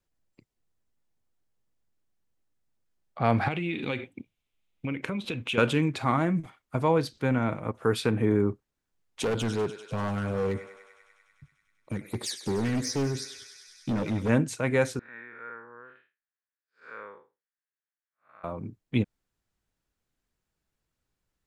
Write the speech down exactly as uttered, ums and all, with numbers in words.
Um, how do you like when it comes to judging time? I've always been a, a person who judges it by like experiences, you know, events, I guess. Um, you